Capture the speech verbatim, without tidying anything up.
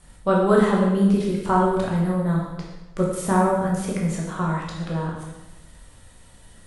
What would have immediately followed I know not, but sorrow and sickness of heart at last.